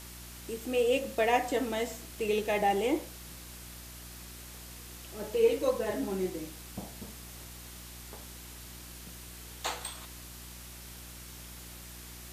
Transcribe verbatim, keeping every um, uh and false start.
इसमें एक बड़ा चम्मच तेल का डालें और तेल को गर्म होने दें।